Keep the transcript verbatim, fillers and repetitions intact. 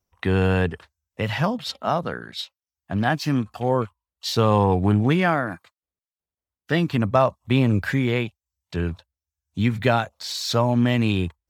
good. It helps others. And that's important. So when we are thinking about being creative, you've got so many